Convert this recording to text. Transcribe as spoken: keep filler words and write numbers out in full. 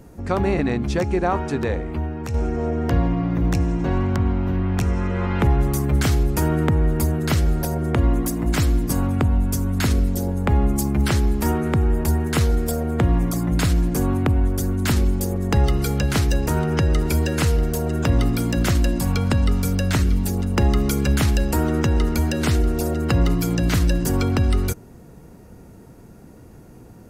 Come in and check it out today.